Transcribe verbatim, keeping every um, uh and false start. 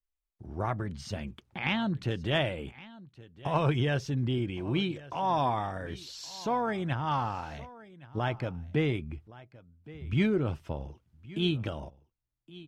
Robert Zink. And today, oh yes indeedy, we are soaring high like a big, beautiful eagle.